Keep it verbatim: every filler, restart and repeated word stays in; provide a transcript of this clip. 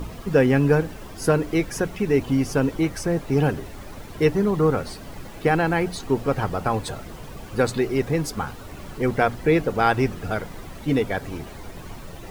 The younger सन् एकसट्ठीदेखि सन् एक सय तेह्रले एथेनोडोरस क्यानानाइट्सको कथा बताउँछ, जसले एथेन्समा एउटा प्रेतबाधित घर किनेका थिए।